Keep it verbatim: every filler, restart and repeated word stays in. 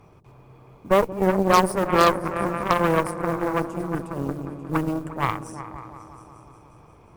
That year, he also drove the King Charles Formula Junior team, winning twice.